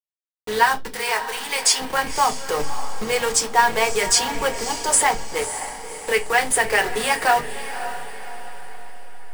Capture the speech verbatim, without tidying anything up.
Lap tre aprile cinquantotto, velocità media cinque virgola sette, frequenza cardiaca